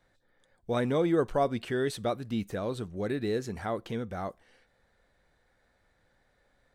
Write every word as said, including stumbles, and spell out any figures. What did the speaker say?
Well, I know you are probably curious about the details of what it is and how it came about.